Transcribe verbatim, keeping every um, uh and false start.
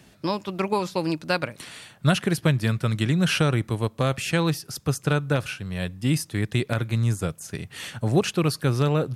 Ну, тут другого слова не подобрать. Наш корреспондент Ангелина Шарыпова пообщалась с пострадавшими от действий этой организации. Вот что рассказала